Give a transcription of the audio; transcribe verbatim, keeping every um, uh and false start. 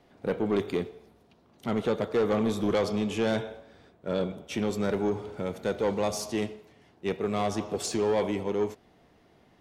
republiky. Já bych chtěl také velmi zdůraznit, že činnost NERVu v této oblasti je pro nás i posilou a výhodou.